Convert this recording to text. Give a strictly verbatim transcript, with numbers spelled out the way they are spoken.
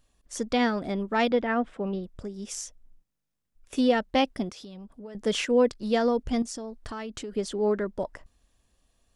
Sit down and write it out for me, please." Thea beckoned him with the short yellow pencil tied to his order book.